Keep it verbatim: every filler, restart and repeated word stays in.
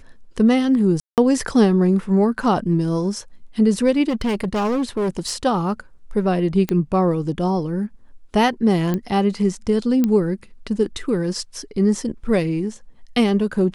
the man who is always clamoring for more cotton mills and is ready to take a dollar's worth of stock, provided he can borrow the dollar, that man added his deadly work to the tourist's innocent praise and a coach